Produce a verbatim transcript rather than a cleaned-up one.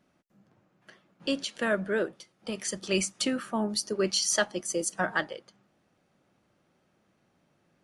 Each verb root takes at least two forms to which suffixes are added.